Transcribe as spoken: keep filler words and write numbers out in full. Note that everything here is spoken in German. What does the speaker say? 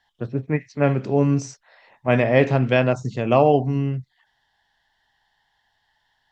Das ist nichts mehr mit uns. Meine Eltern werden das nicht erlauben.